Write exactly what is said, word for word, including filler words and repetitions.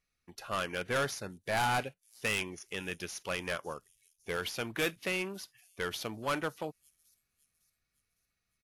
time. Now, there are some bad things in the display network. There are some good things. There are some wonderful